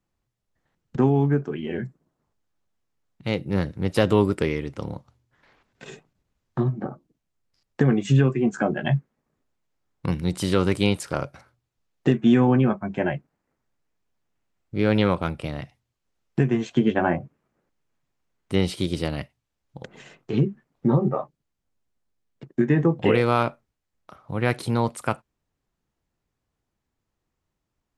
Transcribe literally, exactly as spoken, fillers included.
道具と言える？え、うん、めっちゃ道具と言えると思なんだ。でも日常的に使うんだよね。う。うん、日常的に使う。で、美容には関係ない。美容にも関係ない。で、電子機器じゃない。電子機器じゃない。おえなんだ。腕時計。俺は、俺は昨日使っ